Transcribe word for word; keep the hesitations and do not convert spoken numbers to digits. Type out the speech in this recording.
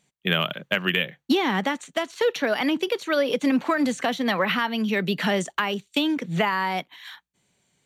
you know, every day. Yeah, that's that's so true. And I think it's really, it's an important discussion that we're having here, because I think that